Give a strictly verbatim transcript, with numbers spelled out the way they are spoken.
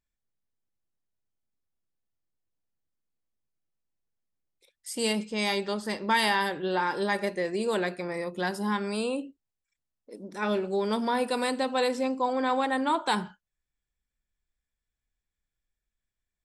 Sí, es que hay doce, vaya, la, la que te digo, la que me dio clases a mí, eh, algunos mágicamente aparecían con una buena nota.